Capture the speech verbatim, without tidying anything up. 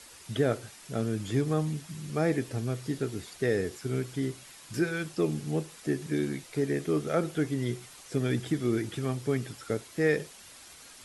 じゃあ、あの、じゅうまんマイル溜まっていたとして、そのうちずーっと持ってるけれど、ある時にその一部いちまんポイント使って、